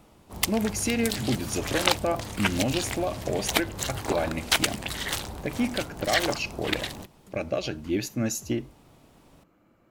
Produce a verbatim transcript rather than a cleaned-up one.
В новых сериях будет затронуто множество острых актуальных тем, таких как травля в школе, продажа девственности,